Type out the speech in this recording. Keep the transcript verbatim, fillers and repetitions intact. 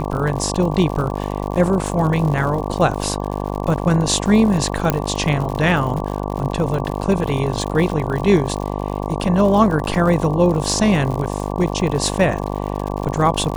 and still deeper, ever forming narrow clefts. But when the stream has cut its channel down until the declivity is greatly reduced, it can no longer carry the load of sand with which it is fed, but drops a